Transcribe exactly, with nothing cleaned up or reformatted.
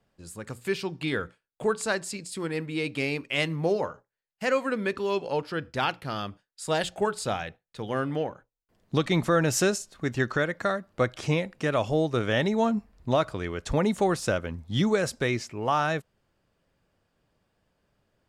like official gear, courtside seats to an N B A game, and more. Head over to michelob ultra dot com slash courtside to learn more. Looking for an assist with your credit card but can't get a hold of anyone? Luckily, with twenty-four seven U S-based live